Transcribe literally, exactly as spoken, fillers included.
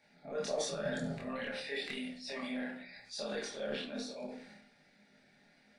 Oh, it's also at a barometer fifty, same here. So the explosion is all